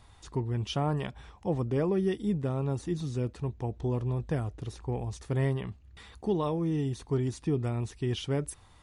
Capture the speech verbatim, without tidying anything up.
vjenčanja. Ovo delo je i danas izuzetno popularno teatarsko ostvarenje. Kulau je iskoristio danske i švedske